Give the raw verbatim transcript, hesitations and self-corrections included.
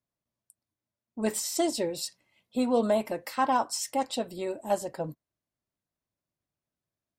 With scissors, he will make a cut-out sketch of you as a composer.